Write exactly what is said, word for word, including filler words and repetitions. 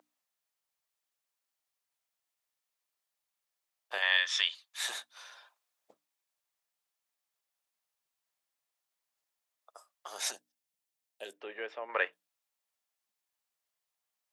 Eh, sí. El tuyo es hombre.